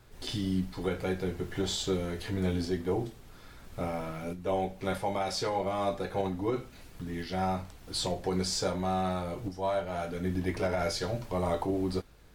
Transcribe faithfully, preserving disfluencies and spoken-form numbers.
qui pourraient être un peu plus euh, criminalisés que d'autres. Euh, donc, l'information rentre à compte-gouttes. Les gens ne sont pas nécessairement ouverts à donner des déclarations pour aller en cours.